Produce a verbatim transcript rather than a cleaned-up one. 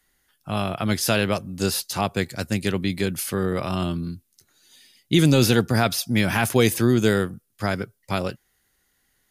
uh, I'm excited about this topic. I think it'll be good for um, even those that are perhaps you know halfway through their private pilot